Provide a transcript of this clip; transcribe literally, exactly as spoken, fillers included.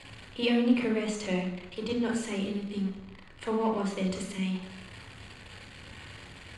He only caressed her. He did not say anything, for what was there to say?